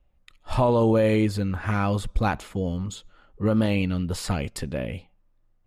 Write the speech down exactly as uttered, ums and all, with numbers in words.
Holloways and house platforms remain on the site today.